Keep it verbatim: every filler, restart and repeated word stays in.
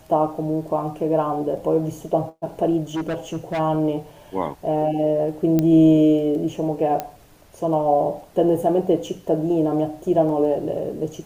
comunque anche grande, poi ho vissuto anche a Parigi per cinque anni, Wow. eh, quindi diciamo che sono tendenzialmente cittadina, mi attirano le, le- le città